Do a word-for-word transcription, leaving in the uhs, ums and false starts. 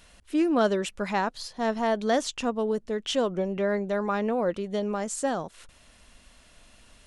Few mothers, perhaps, have had less trouble with their children during their minority than myself.